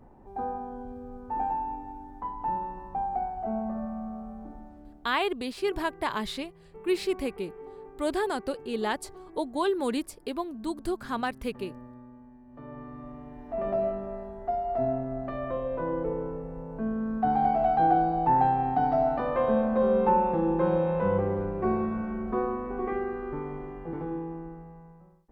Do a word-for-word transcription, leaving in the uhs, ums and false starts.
আয়ের বেশিরভাগটা আসে কৃষি থেকে, প্রধানত এলাচ ও গোলমরিচ এবং দুগ্ধ খামার থেকে।